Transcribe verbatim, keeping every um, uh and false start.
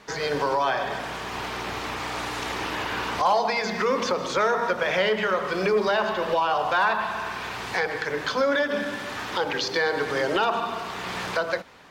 Variety. All these groups observed the behavior of the New Left a while back and concluded, understandably enough, that the